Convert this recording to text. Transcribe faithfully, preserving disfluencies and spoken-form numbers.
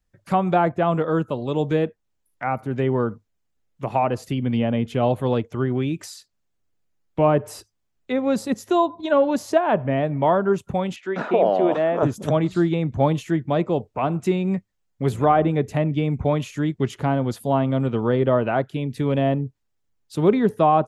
come back down to earth a little bit after they were the hottest team in the N H L for like three weeks. But it was, it's still, you know, it was sad, man. Marner's point streak came Aww. to an end. His twenty-three game point streak. Michael Bunting was riding a ten game point streak, which kind of was flying under the radar. That came to an end. So what are your thoughts